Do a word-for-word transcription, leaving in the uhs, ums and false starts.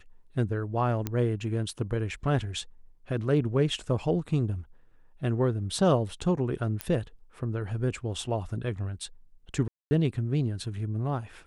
in their wild rage against the British planters, had laid waste the whole kingdom, and were themselves totally unfit, from their habitual sloth and ignorance, to any convenience of human life.